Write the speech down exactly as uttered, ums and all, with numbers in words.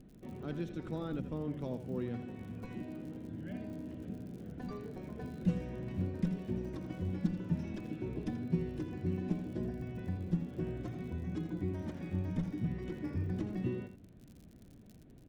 I just declined a phone call for you.